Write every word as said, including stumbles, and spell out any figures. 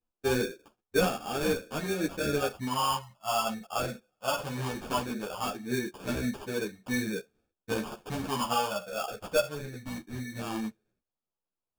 the, yeah, I, I'm really excited about tomorrow. Um, I, I'm really excited that I do, I need to do the, the team on the highlight. It's definitely going to be, um,